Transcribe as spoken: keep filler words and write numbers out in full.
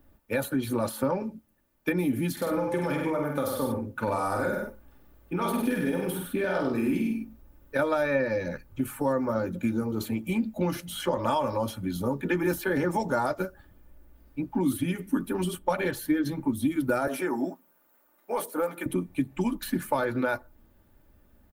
essa legislação, tendo em vista que ela não tem uma regulamentação clara, e nós entendemos que a lei, ela é de forma, digamos assim, inconstitucional na nossa visão, que deveria ser revogada, inclusive por termos os pareceres, inclusive da A G U, mostrando que, tu, que tudo que se faz na